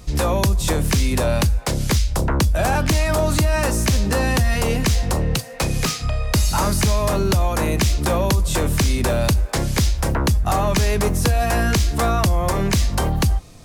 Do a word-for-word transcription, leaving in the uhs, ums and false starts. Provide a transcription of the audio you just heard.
Dolce vita, our game was yesterday. I'm so alone in Dolce vita. Oh baby, tell